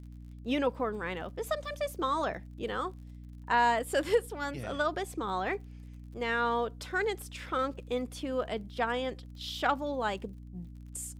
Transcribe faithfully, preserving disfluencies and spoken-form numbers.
unicorn rhino, but sometimes it's smaller, you know? Uh, so this one's yeah. a little bit smaller. Now, turn its trunk into a giant shovel-like